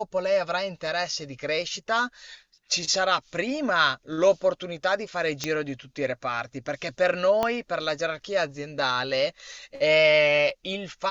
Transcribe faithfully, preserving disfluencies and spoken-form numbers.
dopo lei avrà interesse di crescita, ci sarà prima l'opportunità di fare il giro di tutti i reparti, perché per noi, per la gerarchia aziendale, eh, il